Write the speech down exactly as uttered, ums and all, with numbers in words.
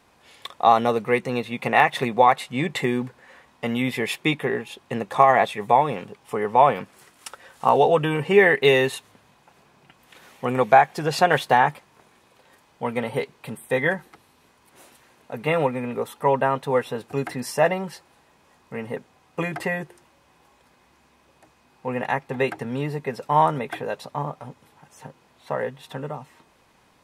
Uh, another great thing is you can actually watch YouTube and use your speakers in the car as your volume for your volume. Uh, what we'll do here is we're going to go back to the center stack. We're going to hit configure. Again, we're going to go scroll down to where it says Bluetooth settings. We're going to hit Bluetooth. We're going to activate the music is on. Make sure that's on. Oh, sorry, I just turned it off.